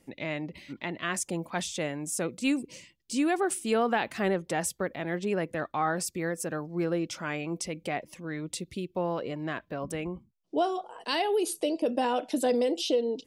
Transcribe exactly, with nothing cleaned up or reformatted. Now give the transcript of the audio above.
and and asking questions. So do you do you ever feel that kind of desperate energy, like there are spirits that are really trying to get through to people in that building? Well, I always think about, because I mentioned